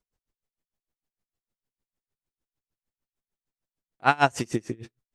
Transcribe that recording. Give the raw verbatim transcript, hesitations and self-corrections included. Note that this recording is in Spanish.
Ah, sí, sí, sí.